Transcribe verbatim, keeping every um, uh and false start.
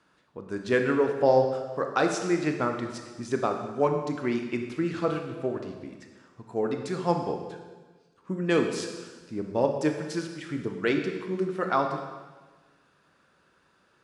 Well, the general fall for isolated mountains is about one degree in three hundred forty feet, according to Humboldt, who notes the above differences between the rate of cooling for altitude